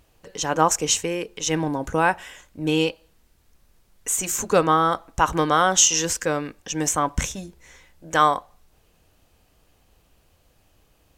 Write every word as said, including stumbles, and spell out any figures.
J'adore ce que je fais, j'aime mon emploi, mais c'est fou comment, par moments, je suis juste comme, je me sens pris dans